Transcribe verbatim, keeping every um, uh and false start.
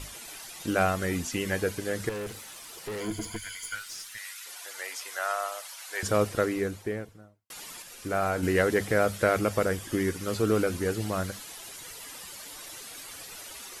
la medicina, ya tendrían que haber eh, especialistas en, en medicina de esa otra vida alterna. La ley habría que adaptarla para incluir no solo las vidas humanas,